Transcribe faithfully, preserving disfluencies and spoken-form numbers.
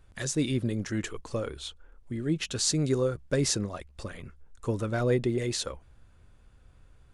As the evening drew to a close, we reached a singular, basin-like plain called the Valle d'Aso.